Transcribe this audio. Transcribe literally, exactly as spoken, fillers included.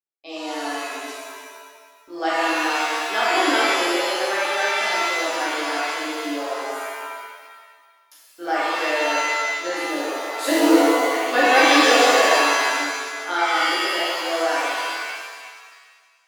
and letting my, not that I'm not moving in the right direction, I feel like my direction feels like there, there's no direction. My direction feels like um, because I feel like